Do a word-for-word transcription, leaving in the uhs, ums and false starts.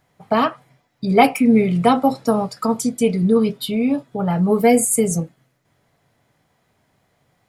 Pas, il accumule d'importantes quantités de nourriture pour la mauvaise saison.